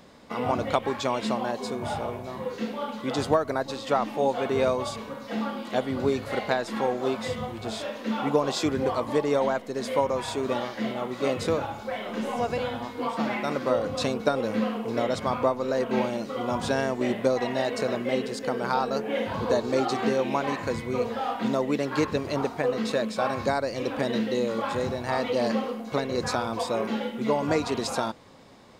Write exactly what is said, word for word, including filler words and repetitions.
I'm on a couple joints on that too, so you know, we just working. I just dropped four videos every week for the past four weeks. We just we going to shoot a, a video after this photo shoot, and you know, we get into it. What video? Thunderbird, Team Thunder. You know, that's my brother label, and you know what I'm saying. We building that till the majors come and holler with that major deal money, cause we, you know, we didn't get them independent checks. I done got an independent deal. Jay done had that plenty of times, so we going major this time.